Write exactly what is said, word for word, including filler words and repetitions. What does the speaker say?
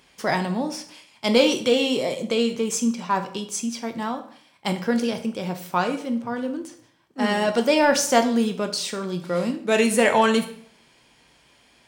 for animals. And they they they they seem to have eight seats right now, and currently I think they have five in Parliament. Mm. Uh, but they are steadily but surely growing. But is there only